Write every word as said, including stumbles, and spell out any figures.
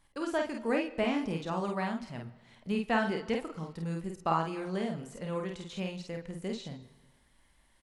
It was like a great bandage all around him, and he found it difficult to move his body or limbs in order to change their position.